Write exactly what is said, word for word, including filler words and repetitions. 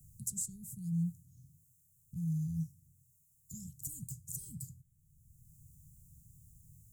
It's or so from, uh, God, think, think.